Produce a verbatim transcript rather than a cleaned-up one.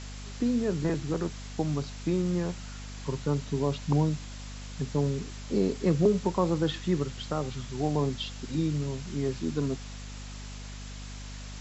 espinha, desde garoto como uma espinha, portanto gosto muito. Então é, é bom por causa das fibras, sabes? Regula o intestino e ajuda-me